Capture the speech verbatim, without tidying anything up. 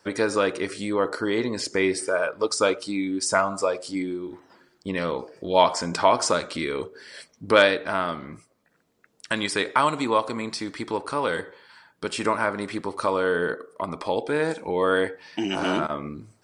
Because like if you are creating a space that looks like you, sounds like you, you know, walks and talks like you, but um, and you say, I want to be welcoming to people of color, but you don't have any people of color on the pulpit or mm-hmm. um,